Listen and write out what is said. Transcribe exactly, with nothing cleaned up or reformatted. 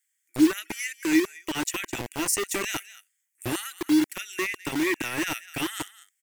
ગુલાબીએ કહ્યું પાછા જંફા સે ચડ્યા, વાઘ ઉથલ ને તમે ડાયા કાં,